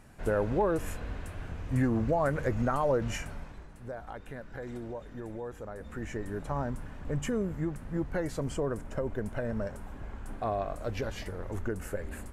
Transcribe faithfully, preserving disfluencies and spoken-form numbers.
They're worth, you one, acknowledge that I can't pay you what you're worth and I appreciate your time, and two, you, you pay some sort of token payment, uh, a gesture of good faith.